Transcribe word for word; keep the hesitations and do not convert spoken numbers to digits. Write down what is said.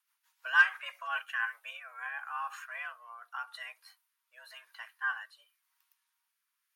Blind people can be aware of real-world objects using technology.